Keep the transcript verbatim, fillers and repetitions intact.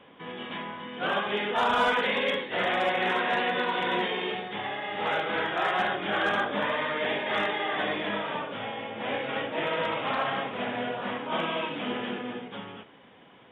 The Lord is dead. Whether have your way, have your way. Whether do I will among you.